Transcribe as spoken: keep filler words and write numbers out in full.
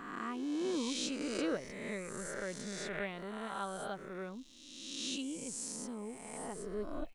I knew Brandon and Alice left the room. She's so